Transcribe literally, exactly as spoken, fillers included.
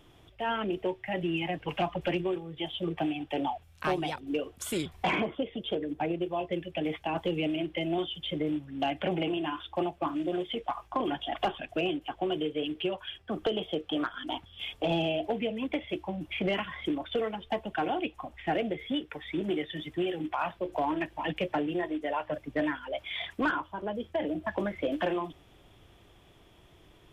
mi tocca dire purtroppo pericolosi assolutamente no, o meglio sì. eh, se succede un paio di volte in tutta l'estate ovviamente non succede nulla, i problemi nascono quando lo si fa con una certa frequenza, come ad esempio tutte le settimane. Eh, ovviamente se considerassimo solo l'aspetto calorico sarebbe sì possibile sostituire un pasto con qualche pallina di gelato artigianale, ma a far la differenza come sempre non